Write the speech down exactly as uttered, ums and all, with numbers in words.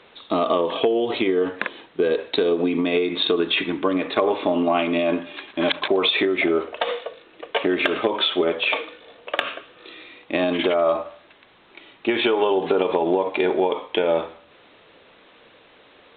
uh, a hole here that uh, we made so that you can bring a telephone line in, and of course here's your here's your hook switch, and uh, gives you a little bit of a look at what uh,